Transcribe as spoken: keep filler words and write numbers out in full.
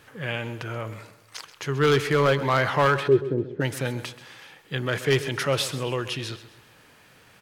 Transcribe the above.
and um, to really feel like my heart has been strengthened in my faith and trust in the Lord Jesus.